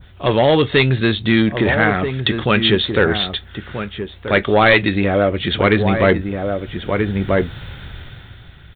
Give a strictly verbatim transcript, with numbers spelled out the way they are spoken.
Of all the things this dude could have to quench his thirst, to quench his thirst, like why does he have apple juice? Why doesn't he buy? Why doesn't he buy